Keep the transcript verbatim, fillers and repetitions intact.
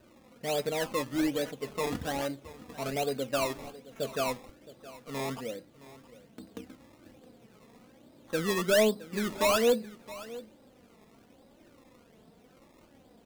Now I can also view this at the same time on another device, such as an Android. So here we go, move forward.